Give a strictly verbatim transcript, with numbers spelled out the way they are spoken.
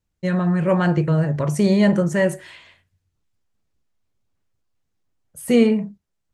idioma muy romántico de por sí, entonces sí.